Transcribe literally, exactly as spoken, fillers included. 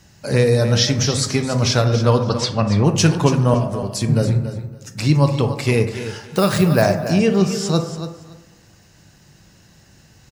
אנשים שעוסקים למשל מאוד בצורניות של קולנוע, ורוצים להדגים אותו כדרכים להעיר סרט,